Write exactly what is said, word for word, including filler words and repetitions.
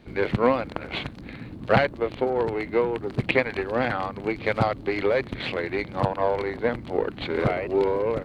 this run. Right before we go to the Kennedy round, we cannot be legislating on all these imports, uh, right. wool